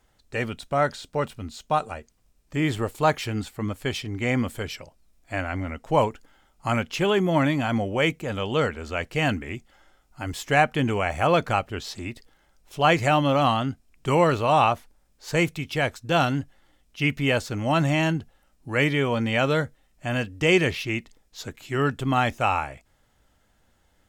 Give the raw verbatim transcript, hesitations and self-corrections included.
David Sparks, Sportsman Spotlight. These reflections from a Fish and Game official, and I'm going to quote, "On a chilly morning, I'm awake and alert as I can be. I'm strapped into a helicopter seat, flight helmet on, doors off, safety checks done, G P S in one hand, radio in the other, and a data sheet secured to my thigh."